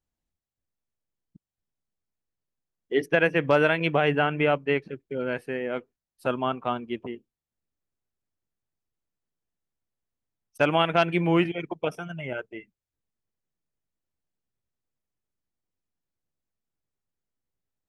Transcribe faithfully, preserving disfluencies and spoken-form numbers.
इस तरह से बजरंगी भाईजान भी आप देख सकते हो, जैसे अ- सलमान खान की थी। सलमान खान की मूवीज मेरे को पसंद नहीं आती।